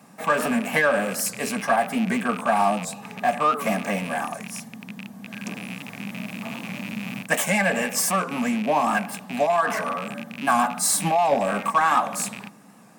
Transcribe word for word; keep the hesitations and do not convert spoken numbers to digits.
President Harris is attracting bigger crowds at her campaign rallies. The candidates certainly want larger, not smaller crowds.